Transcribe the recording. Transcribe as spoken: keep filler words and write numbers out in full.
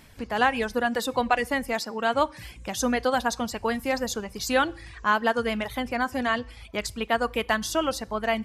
Hospitalarios. Durante su comparecencia ha asegurado que asume todas las consecuencias de su decisión, ha hablado de emergencia nacional y ha explicado que tan solo se podrá